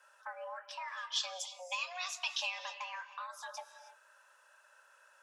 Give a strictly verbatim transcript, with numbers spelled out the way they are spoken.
For more care options than respite care, but they are also to